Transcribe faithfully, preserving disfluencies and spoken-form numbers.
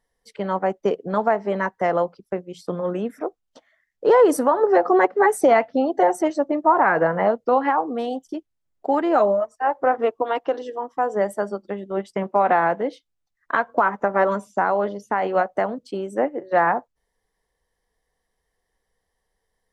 que não vai ter, não vai ver na tela o que foi visto no livro. E é isso, vamos ver como é que vai ser a quinta e a sexta temporada, né? Eu tô realmente curiosa para ver como é que eles vão fazer essas outras duas temporadas. A quarta vai lançar, hoje saiu até um teaser já.